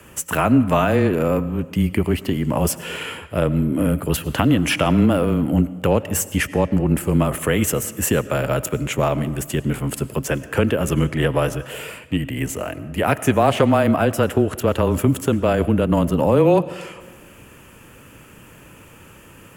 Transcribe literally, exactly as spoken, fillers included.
dran, weil äh, die Gerüchte eben aus ähm, Großbritannien stammen äh, und dort ist die Sportmodenfirma Frasers, ist ja bei Reizwittenschwaben investiert mit fünfzehn Prozent, könnte also möglicherweise eine Idee sein. Die Aktie war schon mal im Allzeithoch zweitausendfünfzehn bei hundertneunzehn Euro.